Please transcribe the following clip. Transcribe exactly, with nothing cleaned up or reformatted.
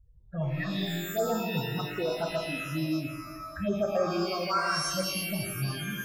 ก่อนหน้านี้ก็ยังเห็นทำตัวปกติดีใครจะไปรู้ว่าเธอคิดแบบนั้น